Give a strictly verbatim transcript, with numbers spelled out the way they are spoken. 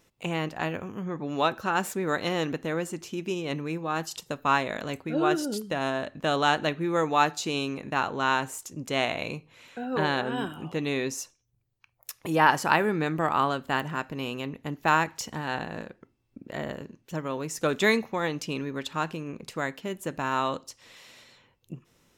And I don't remember what class we were in, but there was a T V and we watched The Fire. Like we Ooh. watched the, the la- like we were watching that last day, oh, um, wow. the news. Yeah. So I remember all of that happening. And in fact, uh, uh, several weeks ago during quarantine, we were talking to our kids about